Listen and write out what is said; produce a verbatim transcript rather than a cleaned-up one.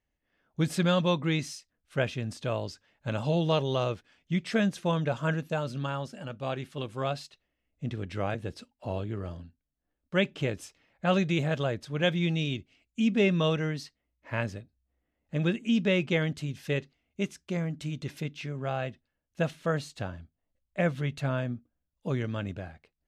With some elbow grease, fresh installs, and a whole lot of love, you transformed one hundred thousand miles and a body full of rust into a drive that's all your own. Brake kits, L E D headlights, whatever you need, eBay Motors has it. And with eBay Guaranteed Fit, it's guaranteed to fit your ride the first time, every time, or your money back.